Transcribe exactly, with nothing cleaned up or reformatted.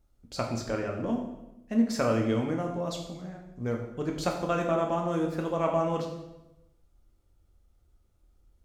ψάχνεις κάτι άλλο, δεν ήξερα δικαιούμαι να το, ας πούμε, λέω ότι ψάχνω κάτι παραπάνω ή ότι θέλω παραπάνω.